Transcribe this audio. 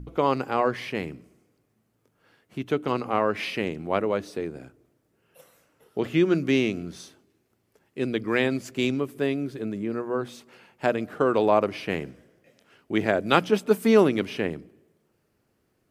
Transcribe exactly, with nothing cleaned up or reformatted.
took on our shame. He took on our shame. Why do I say that? Well, human beings, in the grand scheme of things in the universe, had incurred a lot of shame. We had not just the feeling of shame,